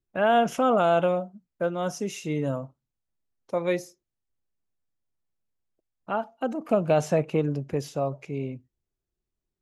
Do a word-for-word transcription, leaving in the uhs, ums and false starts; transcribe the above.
Ah, falaram. Eu não assisti, não. Talvez. A, a do cangaço é aquele do pessoal que.